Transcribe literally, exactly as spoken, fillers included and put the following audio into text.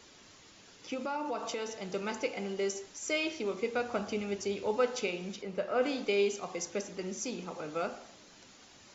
Cuba watchers and domestic analysts say he will prefer continuity over change in the early days of his presidency, however.